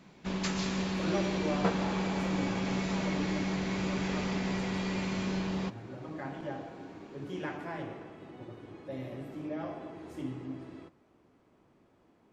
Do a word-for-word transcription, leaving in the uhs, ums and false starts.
เราต้องการที่จะเป็นที่รักใคร่ปกติแต่จริงๆแล้วสิ่ง